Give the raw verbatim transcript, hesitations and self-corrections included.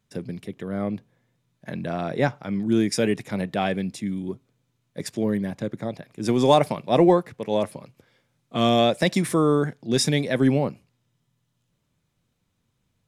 have been kicked around. And uh, yeah, I'm really excited to kind of dive into exploring that type of content because it was a lot of fun. A lot of work, but a lot of fun. Uh, thank you for listening, everyone.